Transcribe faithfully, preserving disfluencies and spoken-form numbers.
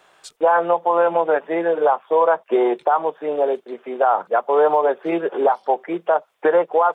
Ya no podemos decir las horas que estamos sin electricidad. Ya podemos decir las poquitas tres, cuatro